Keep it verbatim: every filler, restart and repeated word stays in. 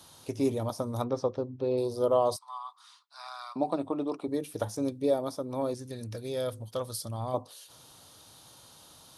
كتير، يعني مثلًا هندسة، طِب، زراعة، صناعة، آآ ممكن يكون له دور كبير في تحسين البيئة مثلًا إن هو يزيد الإنتاجية في مختلف الصناعات.